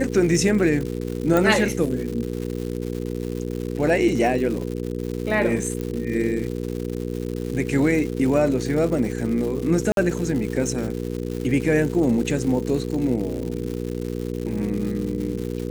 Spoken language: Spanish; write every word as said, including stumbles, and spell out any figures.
cierto, en diciembre. No, no Nadie. es cierto, güey. Por ahí ya, yo lo... Claro. Este, de que, güey, igual los iba manejando. No estaba lejos de mi casa. Y vi que habían como muchas motos como...